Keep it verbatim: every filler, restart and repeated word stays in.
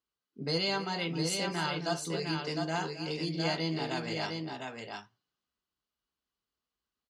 Bere amaren izena aldatu egiten da egilearen arabera.